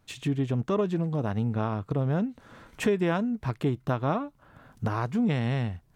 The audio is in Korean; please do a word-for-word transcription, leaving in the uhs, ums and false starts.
지지율이 좀 떨어지는 것 아닌가. 그러면 최대한 밖에 있다가 나중에